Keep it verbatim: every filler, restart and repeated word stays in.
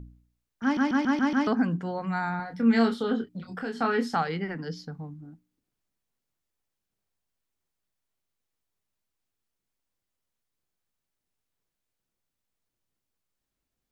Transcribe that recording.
啊啊啊啊！有很多吗？就没有说游客稍微少一点的时候吗？